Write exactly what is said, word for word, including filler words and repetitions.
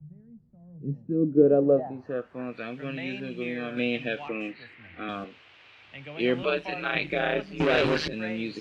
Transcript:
It's still good. I love these headphones. I'm going to use them with my main headphones. Um, earbuds at night, guys. You guys listen to music.